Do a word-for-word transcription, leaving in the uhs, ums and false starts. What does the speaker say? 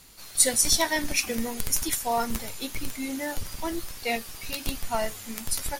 Zur sicheren Bestimmung ist die Form der Epigyne und der Pedipalpen zu vergleichen.